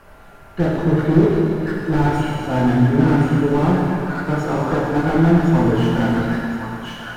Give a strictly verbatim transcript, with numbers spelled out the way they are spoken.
Der Prophet las seinem Jünger vor, was auf der Pergamentrolle stand.